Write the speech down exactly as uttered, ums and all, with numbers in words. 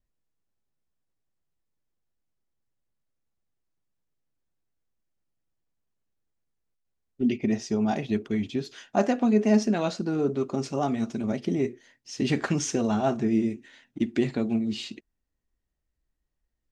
Ele cresceu mais depois disso. Até porque tem esse negócio do, do cancelamento, né? Vai que ele seja cancelado e, e perca alguns.